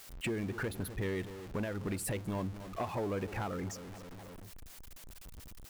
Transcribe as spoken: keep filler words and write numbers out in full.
during the Christmas period when everybody's taking on a whole load of calories.